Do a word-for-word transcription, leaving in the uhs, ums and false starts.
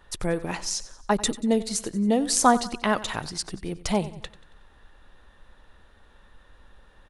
As progress, I took notice that no sight of the outhouses could be obtained.